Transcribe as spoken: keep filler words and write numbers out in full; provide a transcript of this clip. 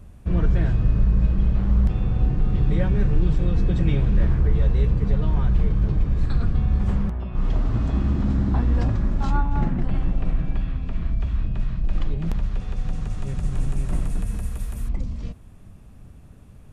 मरते हैं। इंडिया में रूल्स वूल्स कुछ नहीं होते हैं भैया, देख के चलो आके एकदम।